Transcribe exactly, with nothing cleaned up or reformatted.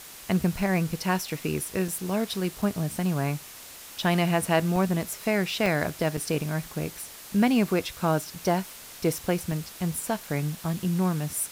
and comparing catastrophes is largely pointless anyway. China has had more than its fair share of devastating earthquakes, many of which caused death, displacement, and suffering on enormous